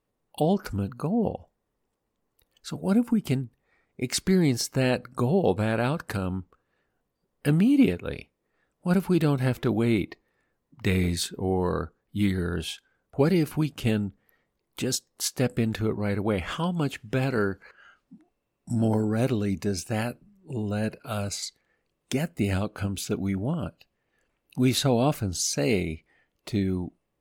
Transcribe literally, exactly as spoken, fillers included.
ultimate goal. So what if we can experience that goal, that outcome, immediately? What if we don't have to wait days or years? What if we can just step into it right away? How much better, more readily does that let us get the outcomes that we want? We so often say to